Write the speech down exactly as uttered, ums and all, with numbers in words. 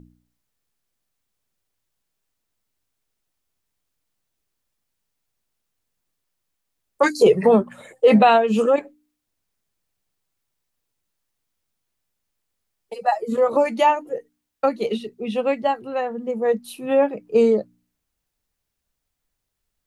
Ok, bon. Et ben, je, re- eh ben, je regarde. Ok, je, je regarde la- les voitures et